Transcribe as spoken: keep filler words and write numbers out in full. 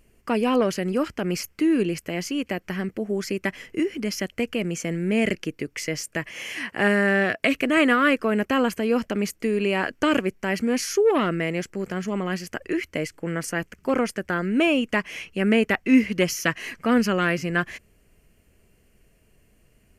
Jukka Jalosen johtamistyylistä ja siitä, että hän puhuu siitä yhdessä tekemisen merkityksestä. Öö, ehkä näinä aikoina tällaista johtamistyyliä tarvittaisiin myös Suomeen, jos puhutaan suomalaisesta yhteiskunnassa, että korostetaan meitä ja meitä yhdessä kansalaisina.